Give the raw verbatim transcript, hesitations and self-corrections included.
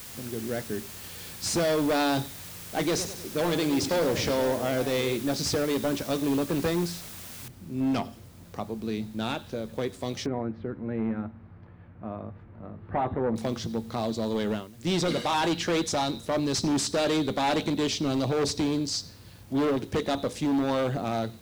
and good record. So uh, I guess the only thing these photos show, are they necessarily a bunch of ugly looking things? No, probably not. Uh, quite functional and certainly uh, uh, uh, profitable and functional cows all the way around. These are the body traits on, from this new study, the body condition on the Holsteins. We were able to pick up a few more uh,